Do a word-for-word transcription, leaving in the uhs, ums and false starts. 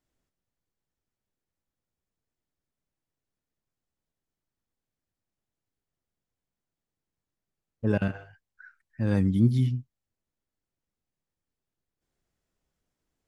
hay là hay là diễn viên?